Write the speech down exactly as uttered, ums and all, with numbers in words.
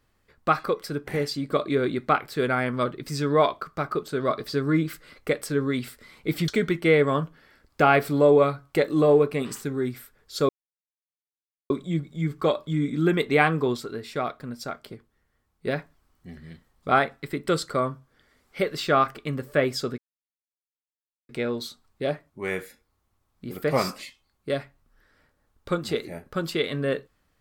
back up to the pier, so you've got your, your back to an iron rod. If there's a rock, back up to the rock. If there's a reef, get to the reef. If you've scuba gear on, dive lower, get low against the reef. So you, you've got, you limit the angles that the shark can attack you. Yeah? Mm-hmm. Right? If it does come, hit the shark in the face or the gills. Yeah? With, your with fist. A punch? Yeah. Punch okay. it, punch it in the